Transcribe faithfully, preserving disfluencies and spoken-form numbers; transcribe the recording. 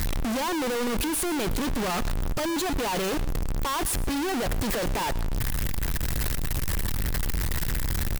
या मिरवणुकीचे नेतृत्व पंज प्यारे पाच प्रिय व्यक्ती करतात.